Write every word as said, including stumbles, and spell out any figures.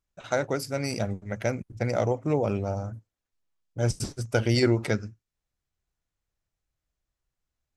حاجة كويسة تاني، يعني مكان تاني أروح له، ولا بس التغيير وكده؟